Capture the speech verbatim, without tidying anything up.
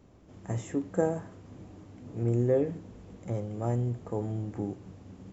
Ashoka Bellur and Mankombu